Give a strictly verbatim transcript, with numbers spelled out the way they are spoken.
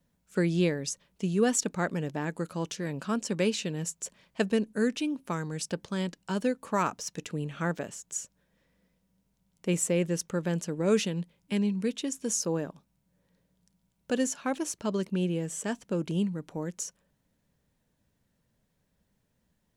For years, the U S Department of Agriculture and conservationists have been urging farmers to plant other crops between harvests. They say this prevents erosion and enriches the soil. But as Harvest Public Media's Seth Bodine reports,